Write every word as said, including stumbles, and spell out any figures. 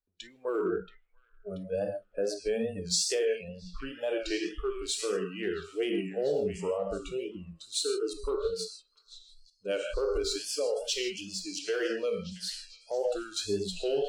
Murdered, when that has been his steady and premeditated purpose for a year, waiting only for opportunity to serve his purpose. That purpose itself changes his very limbs, alters his whole